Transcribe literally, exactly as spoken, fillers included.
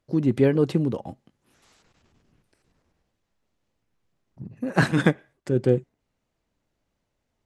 估计别人都听不懂。对对。